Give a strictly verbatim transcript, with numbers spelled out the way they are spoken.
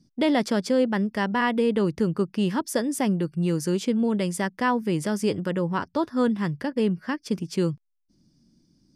Đây là trò chơi bắn cá ba D đổi thưởng cực kỳ hấp dẫn, giành được nhiều giới chuyên môn đánh giá cao về giao diện và đồ họa tốt hơn hẳn các game khác trên thị trường.